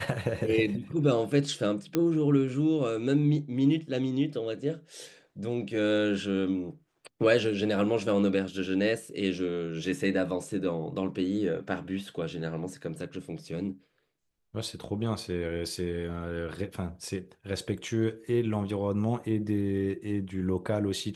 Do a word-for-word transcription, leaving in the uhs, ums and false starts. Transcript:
Et du coup, bah, en fait, je fais un petit peu au jour le jour, heu, même mi minute la minute, on va dire. Donc, heu, je, mmh, ouais, je généralement, je vais en auberge de jeunesse et je j'essaye d'avancer dans dans le pays, heu, par bus, quoi. Généralement, c'est comme ça que je fonctionne. Ouais, c'est trop bien, c'est c'est euh, ré- enfin, c'est respectueux et de l'environnement et des et du local aussi.